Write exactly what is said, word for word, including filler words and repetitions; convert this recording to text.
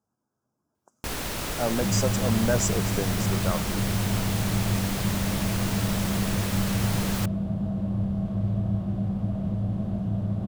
I'll make such a mess of things without you.